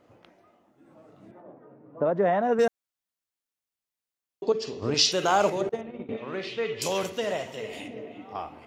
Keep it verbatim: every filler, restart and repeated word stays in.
तो जो है ना, कुछ रिश्तेदार होते नहीं, रिश्ते जोड़ते रहते हैं। हाँ,